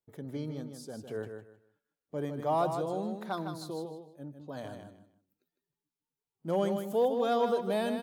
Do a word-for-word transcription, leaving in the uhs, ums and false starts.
convenience center, but in God's own counsel and plan. Knowing full well that man